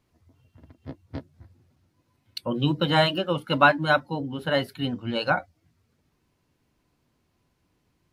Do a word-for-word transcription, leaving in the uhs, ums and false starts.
और न्यू पे जाएंगे तो उसके बाद में आपको दूसरा स्क्रीन खुलेगा।